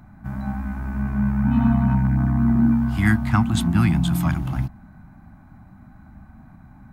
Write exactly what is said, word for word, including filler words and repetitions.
Here, countless millions of phytoplankton